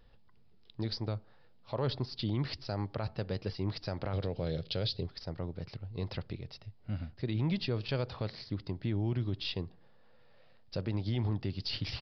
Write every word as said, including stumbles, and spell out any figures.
Нэгсэндээ хорвоо ертөнц чи эмх замбраатай байдлаас эмх замбрааг руугаа явж байгаа шүү дээ. Эмх замбраагүй байдал руу энтропи гэдэг тийм. Тэгэхээр ингэж явж байгаа тохиолдол юу гэм би өөрийгөө жишээ нь за би нэг ийм хүнтэй гэж хэлэх